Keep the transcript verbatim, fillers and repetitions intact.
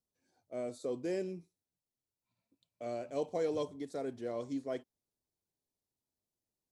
Uh, so then uh, El Pollo Loco gets out of jail. He's like,